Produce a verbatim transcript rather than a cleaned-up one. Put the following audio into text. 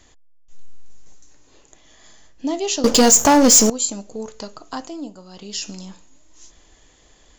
на вешалке осталось восемь курток а ты не говоришь мне